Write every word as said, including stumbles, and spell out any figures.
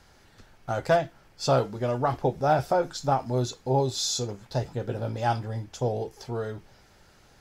Okay, so we're going to wrap up there, folks. That was us sort of taking a bit of a meandering tour through